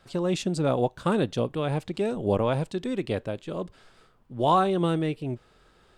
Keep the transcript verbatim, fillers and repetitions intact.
calculations about what kind of job do I have to get? What do I have to do to get that job? Why am I making